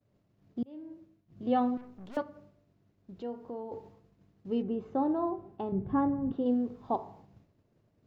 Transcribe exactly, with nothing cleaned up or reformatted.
Lim Leong Geok, Djoko Wibisono and Tan Kheam Hock